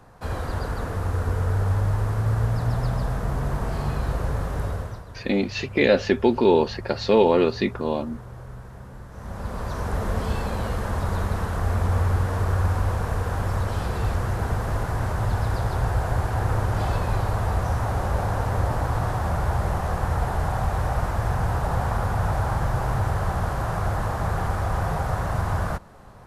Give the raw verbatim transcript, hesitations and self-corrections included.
Sí, sí que hace poco se casó o algo así con,